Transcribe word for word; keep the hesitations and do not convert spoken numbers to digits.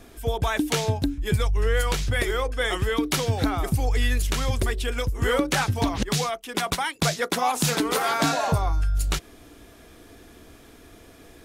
Four by four, you look real big, real big, and real tall. Huh. Your forty inch wheels make you look real dapper. You work in a bank, but your car's a rapper.